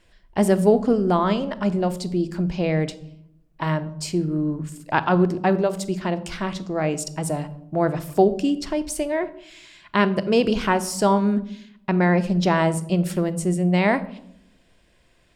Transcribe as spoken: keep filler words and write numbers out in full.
As a vocal line, I'd love to be compared um, to, I would I would love to be kind of categorized as a more of a folky type singer um, that maybe has some American jazz influences in there.